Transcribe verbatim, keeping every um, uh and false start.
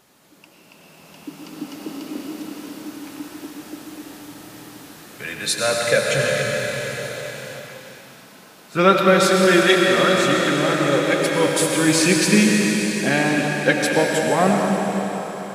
Ready to start capturing. So that's basically it, guys. You can run your Xbox three sixty and Xbox One